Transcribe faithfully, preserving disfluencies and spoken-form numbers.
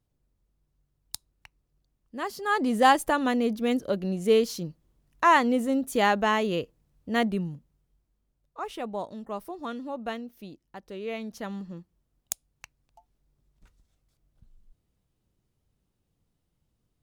National Disaster Management Organisation a ne dzi ntiabaa yɛ N A D M, ɔhwɛ bɔ nkurɔfo hɔn ho ban fi atɔyerɛnkyɛm ho.